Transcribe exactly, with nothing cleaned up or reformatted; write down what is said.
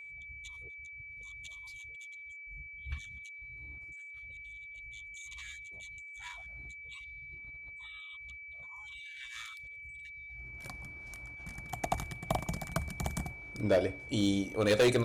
Dale. Y bueno, ya te vi que no